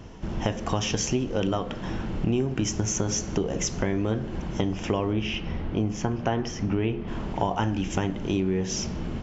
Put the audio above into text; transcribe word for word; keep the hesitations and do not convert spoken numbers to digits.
have cautiously allowed new businesses to experiment and flourish in sometimes grey or undefined areas.